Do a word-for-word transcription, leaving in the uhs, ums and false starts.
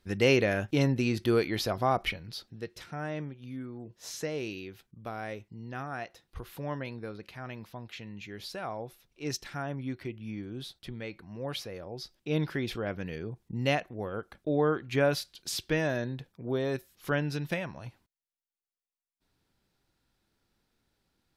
the data in these do-it-yourself options. The time you save by not performing those accounting functions yourself is time you could use to make more sales, increase revenue, network, or just spend with friends and family.